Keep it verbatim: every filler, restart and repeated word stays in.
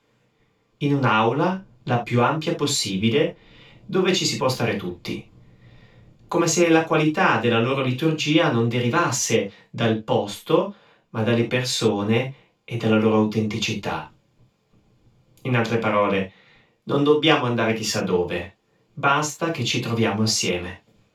In un'aula, la più ampia possibile, dove ci si può stare tutti. Come se la qualità della loro liturgia non derivasse dal posto, ma dalle persone e dalla loro autenticità. In altre parole, non dobbiamo andare chissà dove, basta che ci troviamo assieme.